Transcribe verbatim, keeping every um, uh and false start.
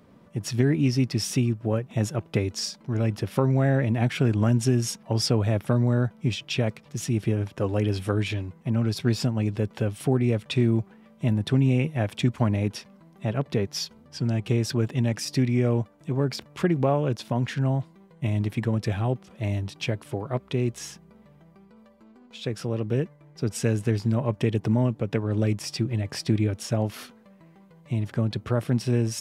It's very easy to see what has updates related to firmware, and actually lenses also have firmware. You should check to see if you have the latest version. I noticed recently that the forty F two and the twenty-eight F two point eight had updates. So in that case with N X Studio, it works pretty well, it's functional. And if you go into help and check for updates, which takes a little bit. So it says there's no update at the moment, but that relates to N X Studio itself. And if you go into preferences,